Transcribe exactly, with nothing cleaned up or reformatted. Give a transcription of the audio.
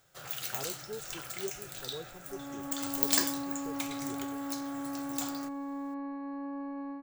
আরোগ্য প্রক্রিয়াটির সময় সম্পর্কে